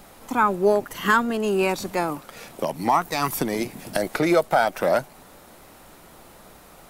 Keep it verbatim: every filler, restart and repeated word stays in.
walked how many years ago? Well, Mark Antony and Cleopatra